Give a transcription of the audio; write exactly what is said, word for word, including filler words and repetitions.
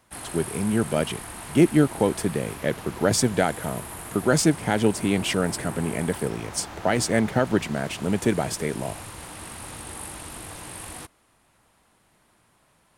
within your budget. Get your quote today at Progressive dot com. Progressive Casualty Insurance Company and Affiliates. Price and coverage match limited by state law.